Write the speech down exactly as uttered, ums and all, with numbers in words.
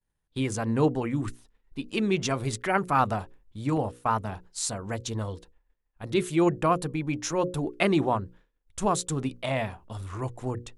He is a noble youth, the image of his grandfather, your father, Sir Reginald. And if your daughter be betrothed to anyone, 'twas to the heir of Rookwood.